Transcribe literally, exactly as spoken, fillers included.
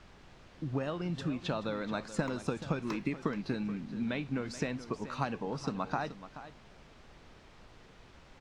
well into each other and like sounded so totally different and made no sense but were kind of awesome. Like I